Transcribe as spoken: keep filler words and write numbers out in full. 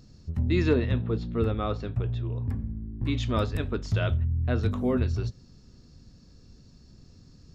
These are the inputs for the mouse input tool. Each mouse input step has a coordinate system